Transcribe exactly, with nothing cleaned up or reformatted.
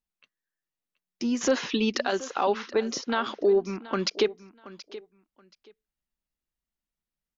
Diese flieht als Aufwind nach oben und gibt